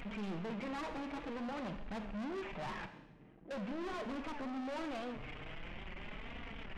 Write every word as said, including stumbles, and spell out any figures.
They do not wake up in the morning. That's newsflash. They do not wake up in the morning